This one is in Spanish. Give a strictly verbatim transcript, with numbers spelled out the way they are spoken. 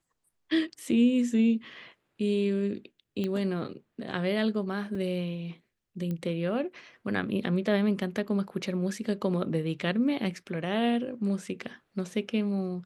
Sí, sí. Y y bueno, a ver, algo más de de interior. Bueno, a mí a mí también me encanta como escuchar música, como dedicarme a explorar música. No sé qué mu